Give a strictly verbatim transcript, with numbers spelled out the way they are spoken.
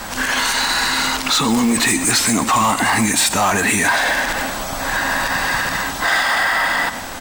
So let me take this thing apart and get started here.